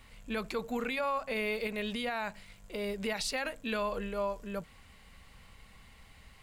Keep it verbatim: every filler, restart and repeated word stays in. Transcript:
Lo que ocurrió eh, en el día eh, de ayer lo... lo, lo